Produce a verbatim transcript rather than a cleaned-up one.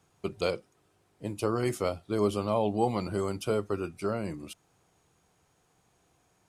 But that, in Tarifa, there was an old woman who interpreted dreams.